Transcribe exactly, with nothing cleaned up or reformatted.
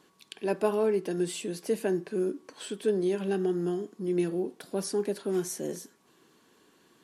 La parole est à Monsieur Stéphane Peu, pour soutenir l'amendement numéro trois cent quatre-vingt-seize.